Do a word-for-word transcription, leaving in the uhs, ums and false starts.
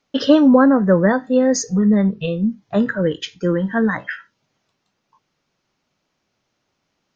became one of the wealthiest women in Anchorage during her life.